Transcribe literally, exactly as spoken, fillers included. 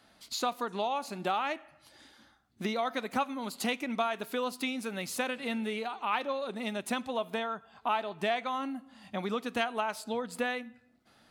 suffered loss and died. The Ark of the Covenant was taken by the Philistines, and they set it in the idol, in the temple of their idol Dagon. And we looked at that last Lord's Day.